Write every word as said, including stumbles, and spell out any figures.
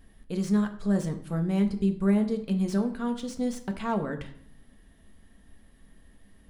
It is not pleasant for a man to be branded in his own consciousness a coward.